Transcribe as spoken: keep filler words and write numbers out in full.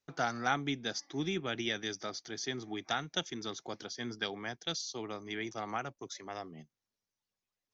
Per tant, l'àmbit d'estudi varia des dels tres-cents vuitanta fins als quatre-cents deu metres sobre el nivell del mar aproximadament.